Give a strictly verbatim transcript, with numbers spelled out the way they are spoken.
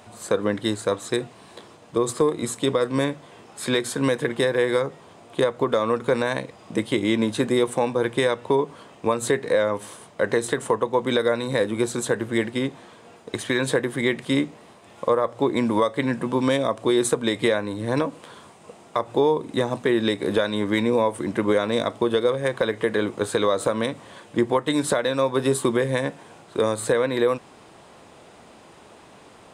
Servant के हिसाब से। दोस्तों इसके बाद में सिलेक्शन मेथड क्या रहेगा कि आपको डाउनलोड करना है। देखिए ये नीचे दिए फॉर्म भर के आपको वन सेट अटेस्टेड फ़ोटोकॉपी लगानी है एजुकेशन सर्टिफिकेट की, एक्सपीरियंस सर्टिफिकेट की, और आपको इन वॉक इन इंटरव्यू में आपको ये सब लेके आनी है ना। आपको यहाँ पे लेके जानी है वेन्यू ऑफ इंटरव्यू, यानी आपको जगह है कलेक्टेड सिलवासा में। रिपोर्टिंग साढ़े नौ बजे सुबह है, सेवन इलेवन